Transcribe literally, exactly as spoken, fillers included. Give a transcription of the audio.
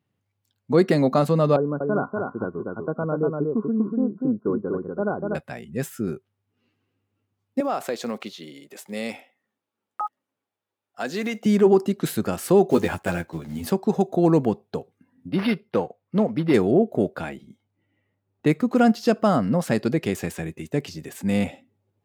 ご意見ご感想などありましたら、ハッシュタグカタカナでチェックフリーでツイートいただけたらありがたいです。では最初の記事ですね。アジリティロボティクスが倉庫で働く二足歩行ロボットディジットのビデオを公開。テッククランチジャパンのサイトで掲載されていた記事ですね。